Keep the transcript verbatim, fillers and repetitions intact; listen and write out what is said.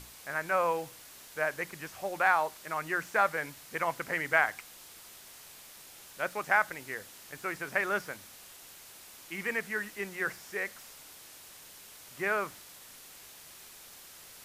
and I know that they could just hold out, and on year seven, they don't have to pay me back. That's what's happening here. And so he says, hey, listen, even if you're in year six, give